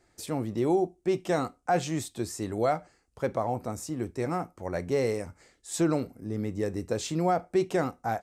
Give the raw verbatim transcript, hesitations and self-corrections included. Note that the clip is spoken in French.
Vidéo, Pékin ajuste ses lois, préparant ainsi le terrain pour la guerre. Selon les médias d'État chinois, Pékin a